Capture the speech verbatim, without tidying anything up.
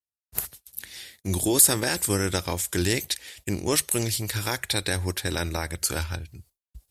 Großer Wert wurde darauf gelegt, den ursprünglichen Charakter der Hotellanlage zu erhalten.